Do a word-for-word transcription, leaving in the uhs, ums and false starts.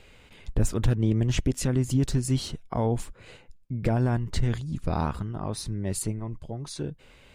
Das Unternehmen spezialisierte sich auf Galanteriewaren aus Messing und Bronze.